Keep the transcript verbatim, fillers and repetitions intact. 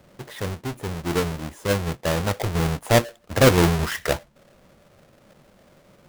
Sentitzen diren gizon eta emakumeentzat reggae musika.